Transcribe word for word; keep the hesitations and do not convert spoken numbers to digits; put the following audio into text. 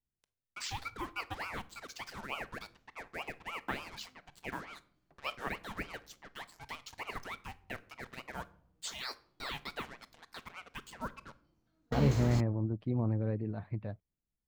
আরে হ্যাঁ হ্যাঁ বন্ধু, কি মনে করাই দিলা এটা।